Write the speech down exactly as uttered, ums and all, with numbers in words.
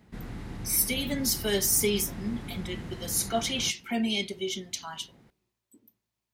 Stevens' first season ended with a Scottish Premier Division title.